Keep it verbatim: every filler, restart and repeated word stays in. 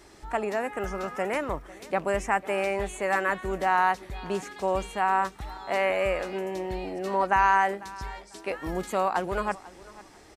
Calidades que nosotros tenemos, ya puede ser satén, seda natural, viscosa, eh, modal, que muchos, algunos